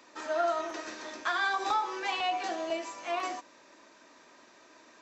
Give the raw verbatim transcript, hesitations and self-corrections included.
So I won't make a list and